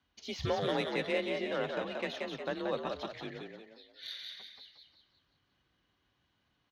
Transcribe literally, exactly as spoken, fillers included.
investissements ont été réalisés dans la fabrication de panneaux à particules.